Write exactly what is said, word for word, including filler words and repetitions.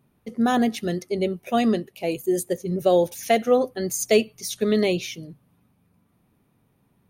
It management in employment cases that involved federal and state discrimination.